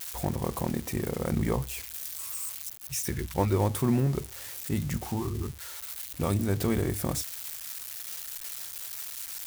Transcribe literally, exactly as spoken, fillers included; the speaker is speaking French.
prendre quand on était euh, à New York. Il s'était fait prendre devant tout le monde et du coup euh, l'organisateur il avait fait un